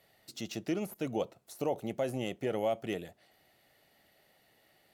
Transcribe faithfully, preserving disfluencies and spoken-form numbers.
две тысячи четырнадцатый год в срок не позднее первого апреля